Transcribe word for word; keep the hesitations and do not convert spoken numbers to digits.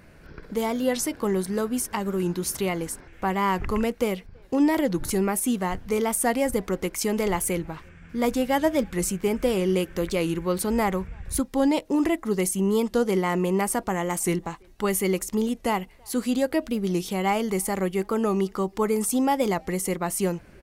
de aliarse con los lobbies agroindustriales para acometer una reducción masiva de las áreas de protección de la selva. La llegada del presidente electo Jair Bolsonaro supone un recrudecimiento de la amenaza para la selva, pues el exmilitar sugirió que privilegiará el desarrollo económico por encima de la preservación.